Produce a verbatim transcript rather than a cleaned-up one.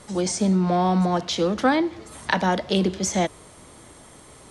We're seeing more and more children, about eighty percent.